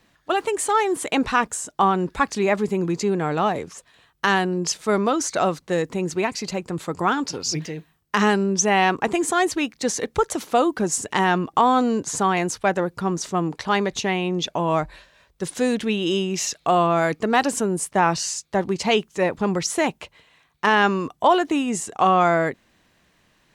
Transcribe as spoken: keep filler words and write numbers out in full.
Well, I think science impacts on practically everything we do in our lives. And for most of the things, we actually take them for granted. We do. And um, I think Science Week just, it puts a focus um, on science, whether it comes from climate change or the food we eat or the medicines that, that we take that when we're sick. Um, all of these are